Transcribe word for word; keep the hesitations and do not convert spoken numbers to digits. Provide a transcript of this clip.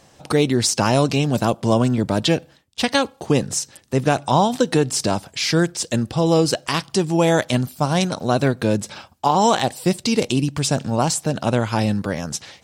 Upgrade your style game without blowing your budget? Check out Quince. They've got all the good stuff, shirts and polos, activewear, and fine leather goods, all at fifty to eighty percent less than other high-end brands.